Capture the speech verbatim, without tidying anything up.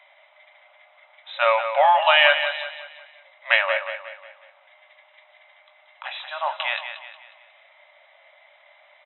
So, Borderlands, Melee. I still don't get it.